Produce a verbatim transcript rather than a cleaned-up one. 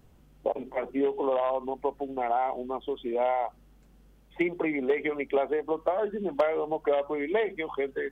el Partido Colorado no propugnará una sociedad sin privilegios ni clase explotada, y sin embargo hemos creado privilegios, gente